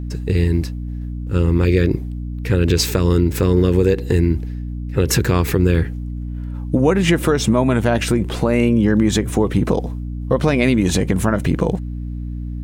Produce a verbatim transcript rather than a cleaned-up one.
and um, I kind of just fell in fell in love with it and kind of took off from there. What is your first moment of actually playing your music for people, or playing any music in front of people?